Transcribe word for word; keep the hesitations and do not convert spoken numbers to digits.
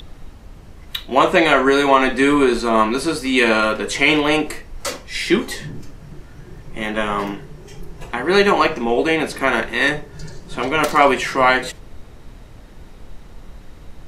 One thing I really want to do is um, this is the uh, the chain link chute, and um, I really don't like the molding. It's kind of eh, so I'm gonna probably try to